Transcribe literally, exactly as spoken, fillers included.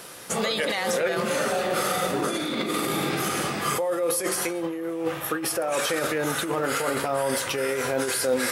And then you can answer them. Fargo sixteen U freestyle champion, two hundred twenty pounds, Jay Henderson.